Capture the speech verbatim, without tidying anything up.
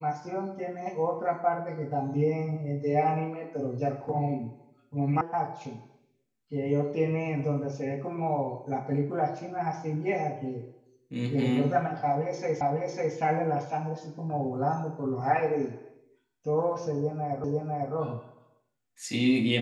animación tiene otra parte que también es de anime, pero ya con, con más action, que ellos tienen, donde se ve como las películas chinas así viejas, que uh-huh. que cortan la cabeza y a veces sale la sangre así como volando por los aires, todo se llena de, se llena de rojo. Sí, y